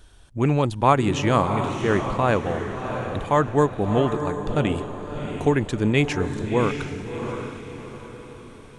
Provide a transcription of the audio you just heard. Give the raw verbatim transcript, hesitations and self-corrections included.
When one's body is young, it is very pliable, and hard work will mold it like putty, according to the nature of the work.